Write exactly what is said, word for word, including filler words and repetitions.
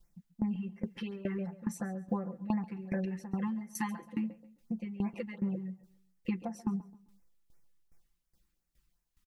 Me dijiste que habías pasado por, bueno, que la relación era un desastre y tenías que terminar. ¿Qué pasó?